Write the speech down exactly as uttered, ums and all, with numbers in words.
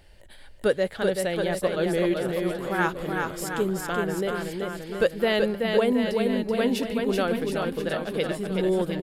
But they're kind but of they're saying, kind yeah, I've got no mood, and I feel crap, and my skin's bad, and this. But then, when when when should people know, for example, that okay, this is more than